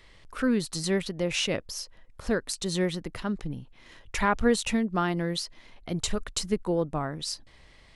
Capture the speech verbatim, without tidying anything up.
Crews deserted their ships, clerks deserted the company, trappers turned miners and took to the gold bars.